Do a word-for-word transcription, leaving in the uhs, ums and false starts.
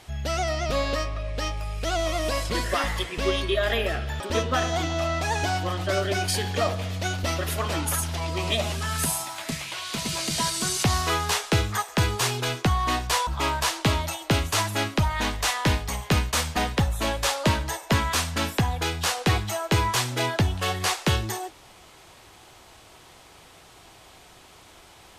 Il party people in the area, to the party. Gorontalo Remixed Club Performance Remix.